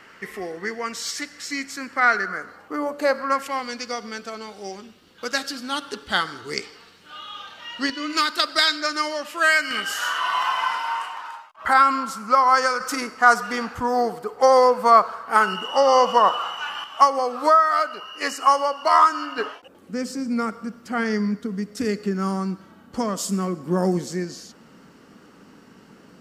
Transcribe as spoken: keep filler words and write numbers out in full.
Before, we won six seats in Parliament. We were capable of forming the government on our own. But that is not the P A M way. We do not abandon our friends. P A M's loyalty has been proved over and over. Our word is our bond. This is not the time to be taking on personal grouses.